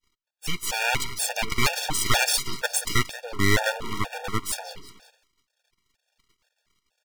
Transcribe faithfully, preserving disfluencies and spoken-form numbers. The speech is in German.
Sie zählt zu den einflussreichsten Vertretern der Revolution.